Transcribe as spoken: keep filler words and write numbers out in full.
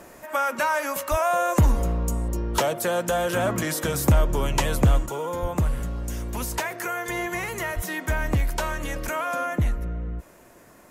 Падаю в кому, хотя даже близко с тобой не знакомы. Пускай кроме меня тебя никто не тронет.